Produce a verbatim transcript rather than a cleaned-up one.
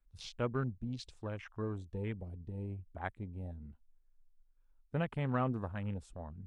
The stubborn beast flesh grows day by day back again. Then I came round to the hyena swarm.